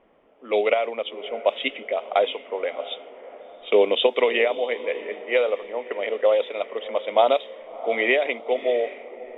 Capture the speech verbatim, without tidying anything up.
lograr una solución pacífica a esos problemas. So, nosotros llegamos el, el día de la reunión, que imagino que vaya a ser en las próximas semanas, con ideas en cómo